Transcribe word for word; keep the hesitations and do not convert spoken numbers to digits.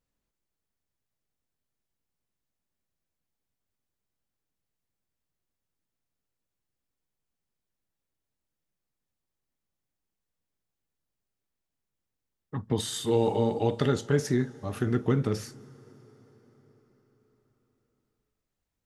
Pues o- o- otra especie, a fin de cuentas.